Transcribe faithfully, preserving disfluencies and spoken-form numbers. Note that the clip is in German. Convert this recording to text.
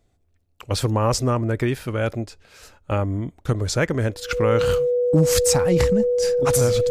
Was für Massnahmen ergriffen werden, ähm, können wir sagen. Wir haben das Gespräch aufgezeichnet. aufgezeichnet.